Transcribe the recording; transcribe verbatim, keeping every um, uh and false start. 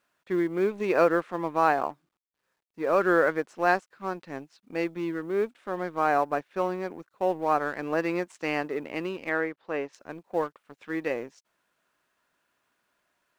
To remove the odor from a vial. The odor of its last contents may be removed from a vial by filling it with cold water and letting it stand in any airy place uncorked for three days.